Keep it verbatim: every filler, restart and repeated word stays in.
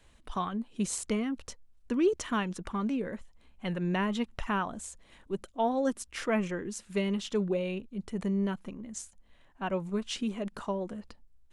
Upon he stamped three times upon the earth, and the magic palace, with all its treasures, vanished away into the nothingness out of which he had called it.